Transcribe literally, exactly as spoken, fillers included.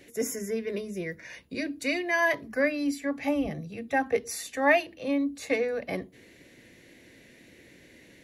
This is even easier. You do not grease your pan. You dump it straight into an